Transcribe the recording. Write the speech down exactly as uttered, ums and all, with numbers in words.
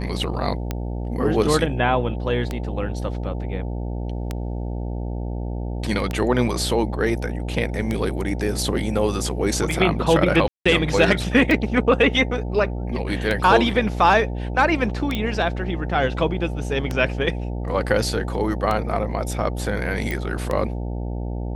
was around. Where Where's was Jordan he? now when players need to learn stuff about the game? You know, Jordan was so great that you can't emulate what he did, so he knows it's a waste of time to Kobe try to help the same exact thing. like, like, no, he didn't. Not Kobe. even five, not even two years after he retires, Kobe does the same exact thing. Like I said, Kobe Bryant not in my top ten, and he is a fraud.